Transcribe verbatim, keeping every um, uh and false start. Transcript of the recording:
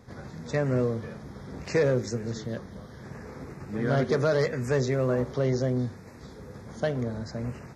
general curves of the ship. Like a very visually pleasing thing, I think.